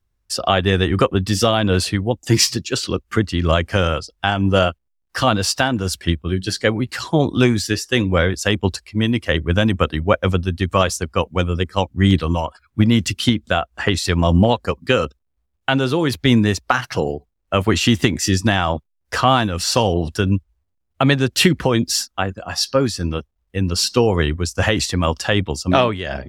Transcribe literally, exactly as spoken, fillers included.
idea that you've got the designers who want things to just look pretty like hers, and the kind of standards people who just go, we can't lose this thing where it's able to communicate with anybody, whatever the device they've got, whether they can't read or not. We need to keep that H T M L markup good. And there's always been this battle of which she thinks is now kind of solved. And I mean, the two points, I, I suppose, in the in the story was the H T M L tables. I mean, oh, yeah.